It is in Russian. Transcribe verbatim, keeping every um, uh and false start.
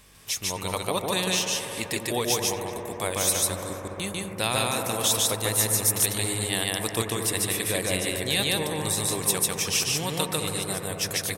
много работаешь, и ты, ты очень много покупаешь всякую хуйню, да, для того, чтобы поднять настроение. В итоге у тебя нифига денег нету, но зато у тебя куча шмоток, не знаю, куча каких